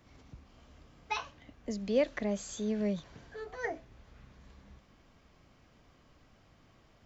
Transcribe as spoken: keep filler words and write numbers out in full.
сбер красивый